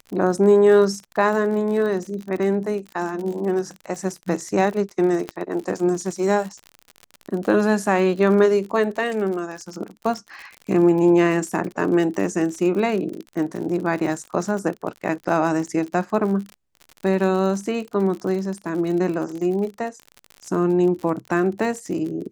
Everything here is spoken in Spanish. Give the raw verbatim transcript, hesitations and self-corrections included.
Los niños, cada niño es diferente y cada niño es, es especial y tiene diferentes necesidades. Entonces ahí yo me di cuenta en uno de esos grupos que mi niña es altamente sensible y entendí varias cosas de por qué actuaba de cierta forma. Pero sí, como tú dices, también de los límites son importantes y